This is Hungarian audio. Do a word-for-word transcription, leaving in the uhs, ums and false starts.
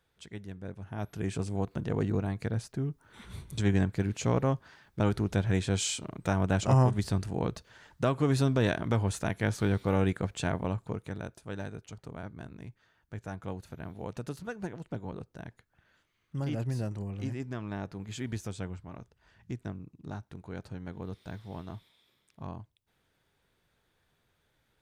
csak egy ember van hátra, és az volt nagyjából egy órán keresztül, és végül nem került sorra, mert hogy túlterheléses támadás Aha. akkor viszont volt. De akkor viszont be, behozták ezt, hogy akkor a recaptchával akkor kellett, vagy lehetett csak tovább menni. Meg talán Cloudflare-en volt. Tehát ott, meg, meg, ott megoldották. Meg itt, lehet mindent oldani. Itt, itt nem látunk, és így biztonságos maradt. Itt nem láttunk olyat, hogy megoldották volna a